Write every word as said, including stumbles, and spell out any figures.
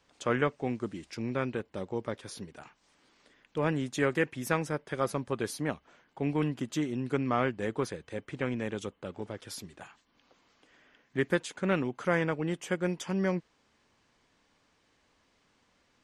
전력 공급이 중단됐다고 밝혔습니다. 또한 이 지역에 비상사태가 선포됐으며 공군기지 인근 마을 네 곳에 대피령이 내려졌다고 밝혔습니다. 리페츠크는 우크라이나군이 최근 천 명